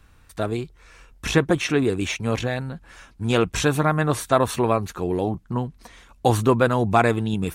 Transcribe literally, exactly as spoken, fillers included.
stavy, přepečlivě vyšňořen, měl přes rameno staroslovanskou loutnu, ozdobenou barevnými